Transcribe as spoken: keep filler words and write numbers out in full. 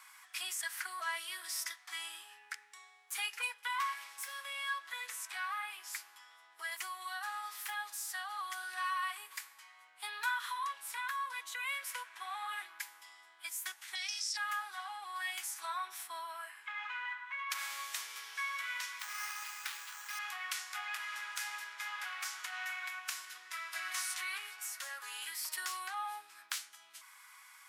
piece of who I used to be. Take me back to the open skies, where the world felt so alive. In my hometown where dreams were born, it's the place I'll always long for. The streets where we used to roam,